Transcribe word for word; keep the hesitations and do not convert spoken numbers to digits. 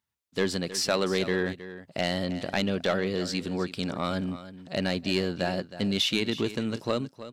there's an accelerator, and I know Daria is even working on an idea that initiated within the club.